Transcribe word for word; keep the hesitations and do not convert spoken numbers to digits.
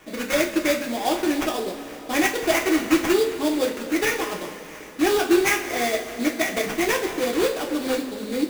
تدريبات كتاب المعاصر ان شاء الله، وهناخد في اخر الفيديو هوم ورك كده مع بعض. يلا بينا آه نبدا درسنا، بس يا ريت اطلب منكم ان